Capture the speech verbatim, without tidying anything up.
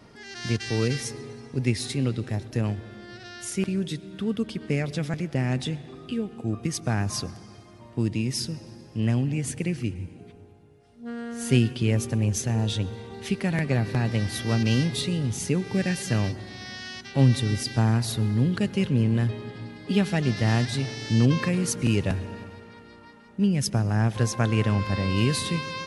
Depois, o destino do cartão seria o de tudo que perde a validade e ocupa espaço. Por isso, não lhe escrevi. Sei que esta mensagem ficará gravada em sua mente e em seu coração, onde o espaço nunca termina e a validade nunca expira. Minhas palavras valerão para este